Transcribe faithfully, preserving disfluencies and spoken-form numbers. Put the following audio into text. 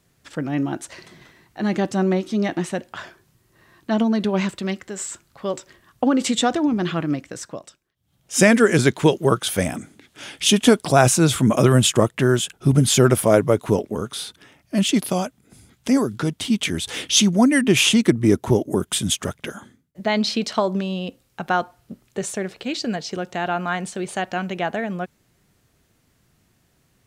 for nine months. And I got done making it, and I said, not only do I have to make this quilt, I want to teach other women how to make this quilt. Sandra is a QuiltWorks fan. She took classes from other instructors who've been certified by QuiltWorks, and she thought they were good teachers. She wondered if she could be a QuiltWorks instructor. Then she told me about this certification that she looked at online, so we sat down together and looked.